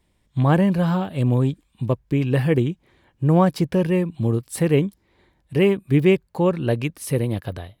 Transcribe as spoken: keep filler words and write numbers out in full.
ᱢᱟᱨᱮᱱ ᱨᱟᱦᱟ ᱮᱢᱚᱜᱤᱡ ᱵᱟᱯᱯᱤ ᱞᱟᱦᱤᱲᱤ ᱱᱚᱣᱟ ᱪᱤᱛᱟᱹᱨ ᱨᱮ ᱢᱩᱲᱩᱫ ᱥᱮᱨᱮᱧ ᱨᱮ ᱵᱤᱵᱮᱠ ᱠᱚᱨ ᱞᱟᱹᱜᱤᱫ ᱥᱮᱨᱮᱧ ᱟᱠᱟᱫᱟᱭ ᱾